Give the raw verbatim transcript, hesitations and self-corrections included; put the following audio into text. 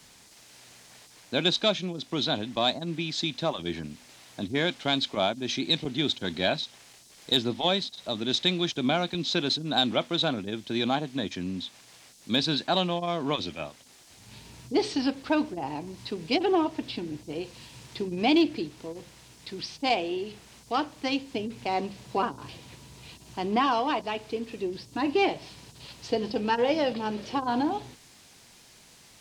Their discussion was presented by N B C Television, and here, transcribed as she introduced her guest, is the voice of the distinguished American citizen and representative to the United Nations, Missus Eleanor Roosevelt. This is a program to give an opportunity to many people to say what they think and why. And now I'd like to introduce my guest, Senator Murray of Montana.